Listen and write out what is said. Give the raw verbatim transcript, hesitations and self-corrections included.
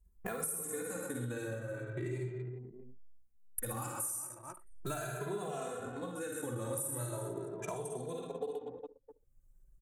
يعني بس مشكلتها في ال في ايه؟ في العكس. لا الحضور الحضور زي الفل، لو بس ما لو مش عاوز حضور تحط